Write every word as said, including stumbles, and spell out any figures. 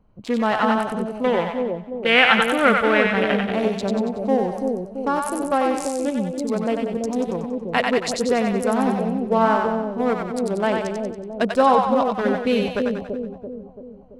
drew my eyes to the floor. There I saw a boy of my own age on all fours, fastened by a string to a leg of the table, at which the dame was ironing, while, horrible to relate, a dog not very big but